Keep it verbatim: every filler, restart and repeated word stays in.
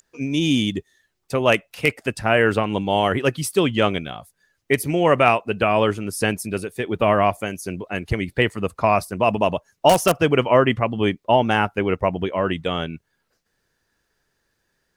need to like kick the tires on Lamar. He, like he's still young enough. It's more about the dollars and the cents and does it fit with our offense and and can we pay for the cost and blah, blah, blah, blah. All stuff they would have already probably, all math they would have probably already done.